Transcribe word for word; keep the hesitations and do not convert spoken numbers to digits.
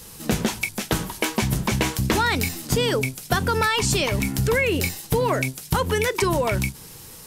One, two, buckle my shoe. Three, four, open the door.